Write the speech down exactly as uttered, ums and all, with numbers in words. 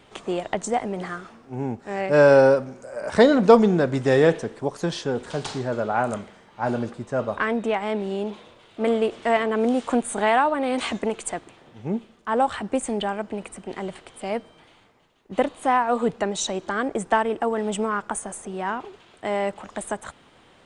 كثير أجزاء منها. آه خلينا نبدأ من بداياتك، وقتاش دخلت في هذا العالم، عالم الكتابة؟ عندي عامين، ملي أنا مني كنت صغيرة وأنا نحب نكتب. ألوغ حبيت نجرب نكتب نألف كتاب. درت عهد دم الشيطان، إصداري الأول مجموعة قصصية، آه كل قصة